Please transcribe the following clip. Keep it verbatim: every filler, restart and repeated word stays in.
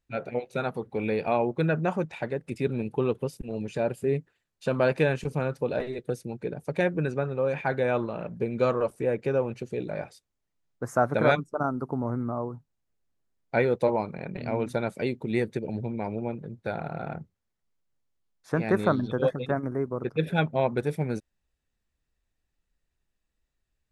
لا أول سنة في الكلية اه، وكنا بناخد حاجات كتير من كل قسم ومش عارف ايه، عشان بعد كده نشوف هندخل أي قسم وكده. فكانت بالنسبة لنا اللي هو إيه، حاجة يلا بنجرب فيها كده ونشوف ايه اللي هيحصل. بس على فكرة أول تمام. سنة عندكم مهمة أوي. أيوة طبعا، يعني أول مم. سنة في أي كلية بتبقى مهمة عموما. أنت عشان يعني تفهم انت اللي هو داخل ايه، تعمل ايه برضه. بتفهم اه بتفهم